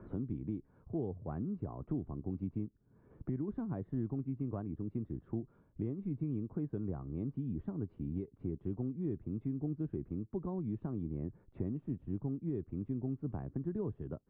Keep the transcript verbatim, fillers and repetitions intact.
存比例或缓缴住房公积金。比如上海市公积金管理中心指出，连续经营亏损两年及以上的企业，且职工月平均工资水平不高于上一年全市职工月平均工资百分之六十的，